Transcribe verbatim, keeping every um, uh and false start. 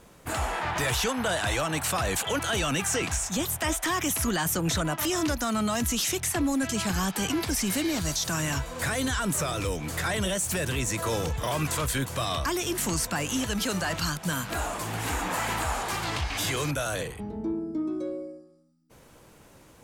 Der Hyundai Ioniq fünf und Ioniq sechs. Jetzt als Tageszulassung schon ab vierhundertneunundneunzig fixer monatlicher Rate inklusive Mehrwertsteuer. Keine Anzahlung, kein Restwertrisiko, prompt verfügbar. Alle Infos bei Ihrem Hyundai-Partner. Hyundai.